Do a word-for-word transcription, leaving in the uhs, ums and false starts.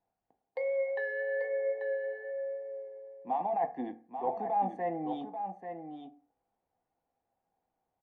まもなくろくばん線に